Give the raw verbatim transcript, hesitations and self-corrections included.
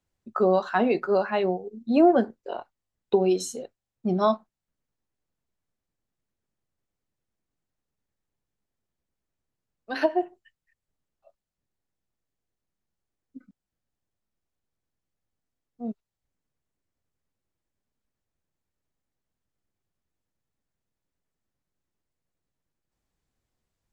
歌、韩语歌还有英文的多一些。你呢？嗯